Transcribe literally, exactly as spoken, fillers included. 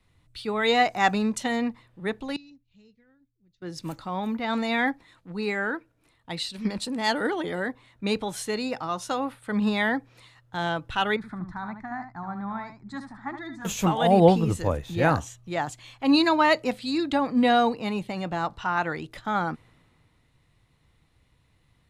Peoria, Abington, Ripley, Hager, which was Macomb down there, Weir, I should have mentioned that earlier, Maple City, also from here, uh, pottery from Tonka, Illinois, just hundreds of just from quality all over pieces. The place, yeah. Yes, yes. And you know what? If you don't know anything about pottery, come.